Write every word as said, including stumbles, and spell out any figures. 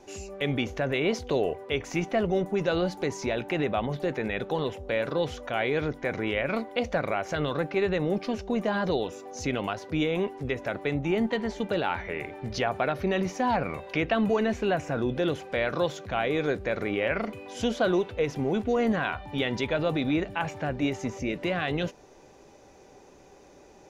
En vista de esto, ¿existe algún cuidado especial que debamos de tener con los perros Cair Terrier? Esta raza no requiere de muchos cuidados, sino más bien de estar pendiente de su pelaje. Ya para finalizar, ¿qué tan buena es la salud de los perros Cair Terrier? Su salud es muy buena y han llegado a vivir hasta diecisiete años